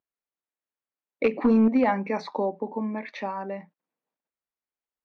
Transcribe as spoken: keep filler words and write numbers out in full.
E quindi anche a scopo commerciale.